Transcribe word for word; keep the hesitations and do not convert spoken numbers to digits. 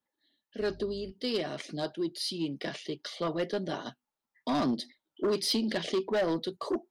Rydw i'n deall nad wyt ti'n gallu clywed yn dda, ond wyt ti'n gallu gweld y cwp